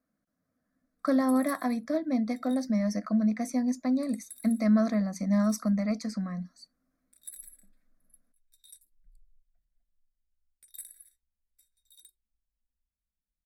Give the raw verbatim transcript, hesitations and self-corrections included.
Colabora habitualmente con los medios de comunicación españoles en temas relacionados con derechos humanos.